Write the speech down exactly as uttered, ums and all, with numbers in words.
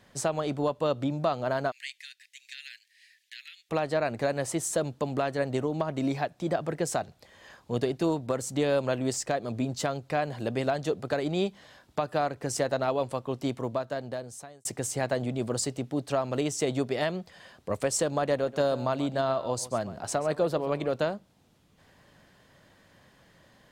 Sama ibu bapa bimbang anak-anak mereka ketinggalan dalam pelajaran kerana sistem pembelajaran di rumah dilihat tidak berkesan. Untuk itu, bersedia melalui Skype membincangkan lebih lanjut perkara ini pakar Kesihatan Awam Fakulti Perubatan dan Sains Kesihatan Universiti Putra Malaysia U P M, Profesor Madya Doktor Malina Osman. Assalamualaikum, selamat pagi Doktor.